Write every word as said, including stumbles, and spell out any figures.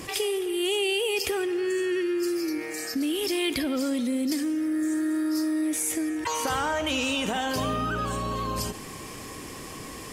की धुन मेरे ढोलना सुन सानी धा